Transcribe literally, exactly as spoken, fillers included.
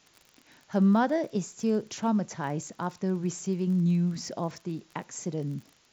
Her mother is still traumatised after receiving news of the accident